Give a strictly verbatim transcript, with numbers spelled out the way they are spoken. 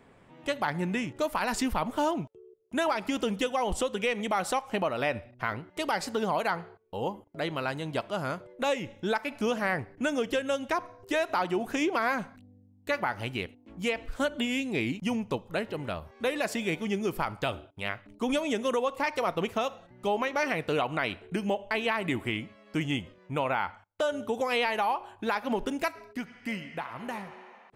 Các bạn nhìn đi, có phải là siêu phẩm không? Nếu bạn chưa từng chơi qua một số tựa game như Bioshock hay Borderlands, hẳn các bạn sẽ tự hỏi rằng ủa, đây mà là nhân vật đó hả? Đây là cái cửa hàng nơi người chơi nâng cấp chế tạo vũ khí mà. Các bạn hãy dẹp Dẹp hết đi ý nghĩ dung tục đấy trong đời. Đấy là suy nghĩ của những người phàm trần nha. Cũng giống như những con robot khác trong Atomic Heart, cỗ máy bán hàng tự động này được một a i điều khiển. Tuy nhiên, Nora, tên của con a i đó lại có một tính cách cực kỳ đảm đang.